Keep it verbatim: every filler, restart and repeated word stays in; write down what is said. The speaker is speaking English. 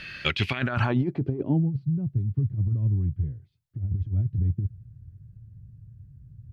Now, to find out how you can pay almost nothing for covered auto repairs, drivers who activate this